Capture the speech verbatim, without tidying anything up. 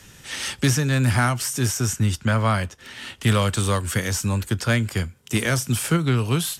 Bis in den Herbst ist es nicht mehr weit. Die Leute sorgen für Essen und Getränke. Die ersten Vögel rüsten